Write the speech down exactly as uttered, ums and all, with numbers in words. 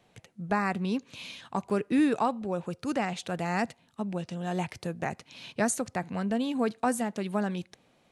bármi, akkor ő abból, hogy tudást ad át, abból tanul a legtöbbet. Ja, azt szokták mondani, hogy azáltal, hogy valamit